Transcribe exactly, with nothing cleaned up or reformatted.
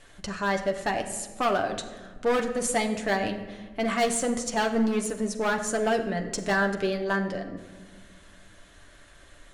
to hide her face, followed, boarded the same train, and hastened to tell the news of his wife's elopement to Bounderby in London.